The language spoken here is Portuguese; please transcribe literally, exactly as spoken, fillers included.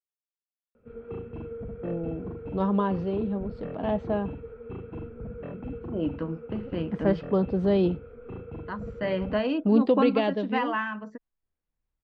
no armazém, já vou separar essa, Perfeito, perfeito. essas plantas aí. Tá certo. Aí, Muito quando você obrigada, estiver viu? lá, você